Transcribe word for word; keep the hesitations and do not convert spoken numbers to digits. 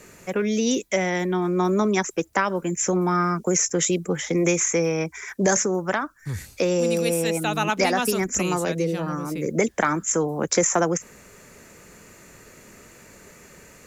Ero lì, ehm, non non non mi aspettavo che insomma questo cibo scendesse da sopra, Mh. Quindi questa è stata ehm, la e alla prima fine insomma sorpresa, poi diciamo del così. de del pranzo c'è stata ques